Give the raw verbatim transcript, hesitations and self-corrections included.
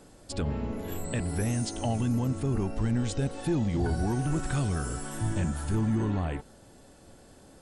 Advanced all-in-one photo printers that fill your world with color and fill your life